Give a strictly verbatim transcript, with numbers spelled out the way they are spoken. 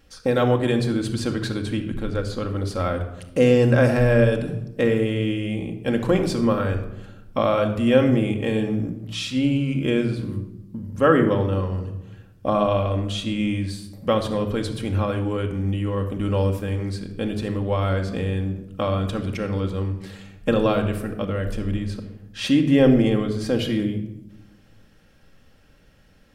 And I won't get into the specifics of the tweet because that's sort of an aside. And I had a an acquaintance of mine uh, D M me, and she is very well known. Um, she's bouncing all over the place between Hollywood and New York and doing all the things entertainment-wise and uh, in terms of journalism and a lot of different other activities. She D M'd me and was essentially